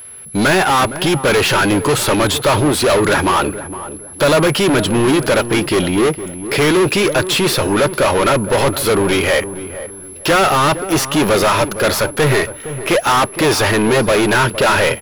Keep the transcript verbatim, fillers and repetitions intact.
میں آپ کی پریشانی کو سمجھتا ہوں ضیاء الرحمان۔ طلبہ کی مجموعی ترقی کے لیے کھیلوں کی اچھی سہولت کا ہونا بہت ضروری ہے۔ کیا آپ اس کی وضاحت کر سکتے ہیں کہ آپ کے ذہن میں بینہ کیا ہے؟